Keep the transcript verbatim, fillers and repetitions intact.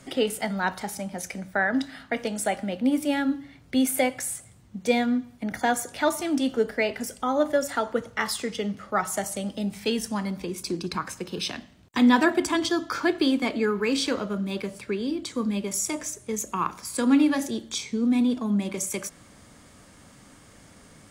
case and lab testing has confirmed are things like magnesium, B six, D I M, and calcium D-glucarate, because all of those help with estrogen processing in phase one and phase two detoxification. Another potential could be that your ratio of omega three to omega six is off. So many of us eat too many omega six.